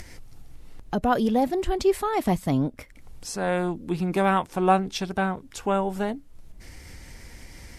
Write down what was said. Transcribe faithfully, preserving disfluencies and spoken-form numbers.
About eleven twenty-five, I think. So we can go out for lunch at about twelve then?